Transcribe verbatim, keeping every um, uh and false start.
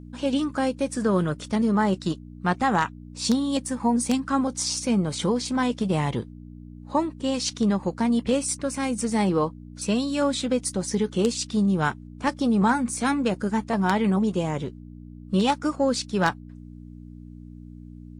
辺臨海鉄道の北沼駅、または信越本線貨物支線の小島駅である。本形式の他にペーストサイズ材を専用種別とする形式には多岐に満さんびゃく型があるのみである。二役方式は